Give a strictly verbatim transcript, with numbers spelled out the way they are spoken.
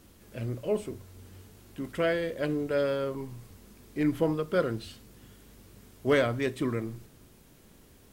and also to try and um, inform the parents where their children